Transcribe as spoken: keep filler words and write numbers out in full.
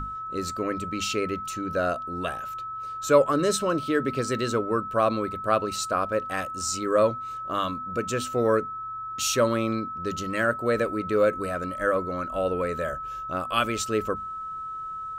is going to be shaded to the left. So on this one here, because it is a word problem, we could probably stop it at zero. Um, but just for showing the generic way that we do it, we have an arrow going all the way there. Uh, obviously, for